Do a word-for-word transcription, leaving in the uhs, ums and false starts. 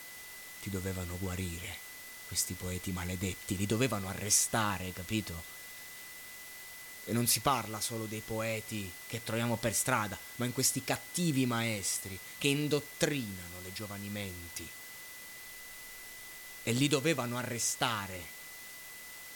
Ti dovevano guarire, questi poeti maledetti, li dovevano arrestare, capito? E non si parla solo dei poeti che troviamo per strada, ma in questi cattivi maestri che indottrinano le giovani menti. E li dovevano arrestare.